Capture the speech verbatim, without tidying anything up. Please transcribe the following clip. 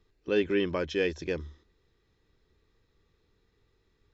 Lay green by G eight again.